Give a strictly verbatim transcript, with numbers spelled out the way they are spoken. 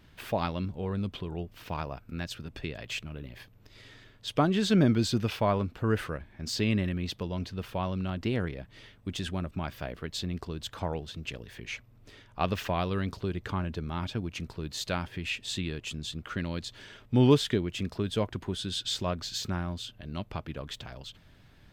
phylum, or in the plural, phyla, and that's with a P H, not an F. Sponges are members of the phylum Porifera, and sea anemones belong to the phylum Cnidaria, which is one of my favourites and includes corals and jellyfish. Other phyla include Echinodermata, which includes starfish, sea urchins, and crinoids, Mollusca, which includes octopuses, slugs, snails, and not puppy dogs' tails.